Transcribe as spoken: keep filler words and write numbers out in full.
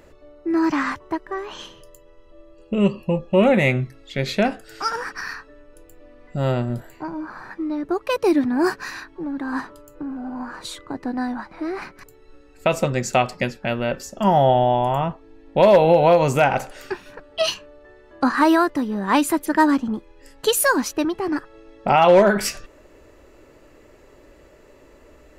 ならあったかい。Morning, Trisha. ああ、寝ぼけてるの？なら、もう仕方ないわね。Felt something soft against my lips. Aww. Whoa, what was that? おはようという挨拶代わりにキスをしてみたの。Ah, worked.